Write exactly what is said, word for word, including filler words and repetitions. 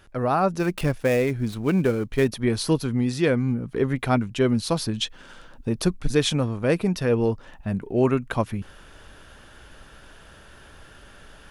Arrived at a cafe whose window appeared to be a sort of museum of every kind of German sausage, they took possession of a vacant table and ordered coffee.